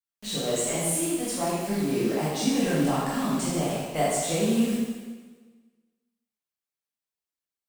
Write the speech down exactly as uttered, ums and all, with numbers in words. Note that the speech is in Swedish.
And see if it's right for you at juvederm dot com today. That's J U